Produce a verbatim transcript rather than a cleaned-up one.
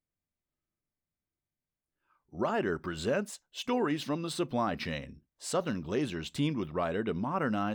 Ryder presents Stories from the Supply Chain. Southern Glazers teamed with Ryder to modernize